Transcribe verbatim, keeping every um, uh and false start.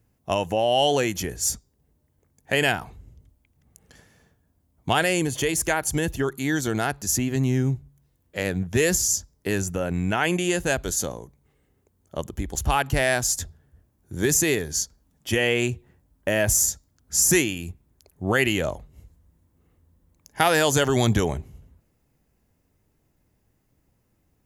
of all ages. Hey now, my name is J. Scott Smith. Your ears are not deceiving you. And this is the ninetieth episode of the People's Podcast. This is J S C Radio. How the hell's everyone doing?